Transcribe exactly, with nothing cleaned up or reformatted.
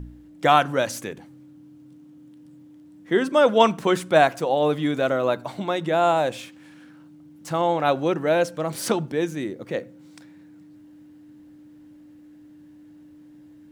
God rested. Here's my one pushback to all of you that are like, oh my gosh, Tone, I would rest, but I'm so busy. Okay.